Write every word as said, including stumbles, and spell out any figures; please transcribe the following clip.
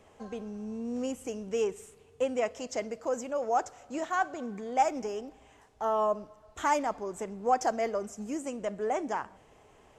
been missing this in their kitchen, because you know what? You have been blending um, pineapples and watermelons using the blender.